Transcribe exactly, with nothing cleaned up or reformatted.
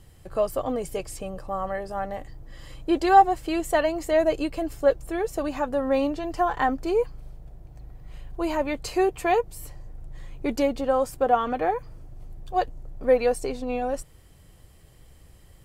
Cool, so only sixteen kilometers on it. You do have a few settings there that you can flip through. So we have the range until empty. We have your two trips, your digital speedometer, what radio station you're listening.